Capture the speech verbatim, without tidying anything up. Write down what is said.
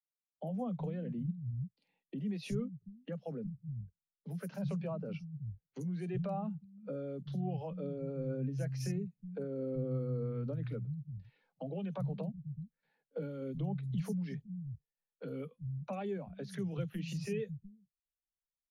envoie un courrier à la L I et dit, messieurs, il y a un problème. Vous faites rien sur le piratage. Vous nous aidez pas euh, pour euh, les accès euh, dans les clubs. En gros, on n'est pas content. Euh, donc, il faut bouger. Euh, par ailleurs, est-ce que vous réfléchissez